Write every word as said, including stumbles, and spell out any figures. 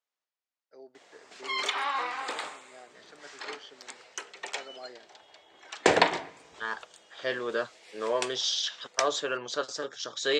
وبت... يعني عشان ما تزهقش من حاجة معينة. حلو ده ان هو مش حاصر المسلسل في شخصية